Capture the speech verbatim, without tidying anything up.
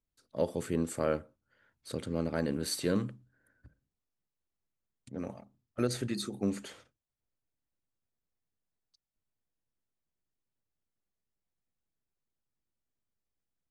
Auch auf jeden Fall sollte man rein investieren. Genau. Alles für die Zukunft.